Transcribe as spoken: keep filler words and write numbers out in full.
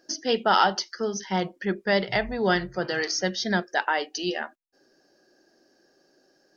Newspaper articles had prepared everyone for the reception of the idea.